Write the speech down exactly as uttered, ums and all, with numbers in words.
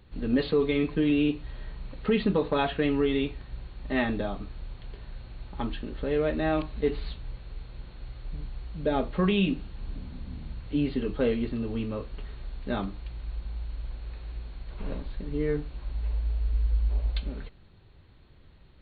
the Missile Gaming three D. Pretty simple flash game, really. And um, I'm just going to play it right now. It's uh, pretty easy to play using the Wiimote. Um, let's get here. Okay.